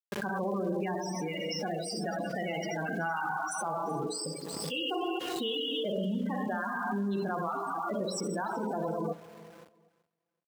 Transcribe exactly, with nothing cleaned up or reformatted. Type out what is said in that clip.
которую я стараюсь всегда повторять, когда сталкиваюсь с этим хейтом. Хейт — это никогда не права, это всегда приговор.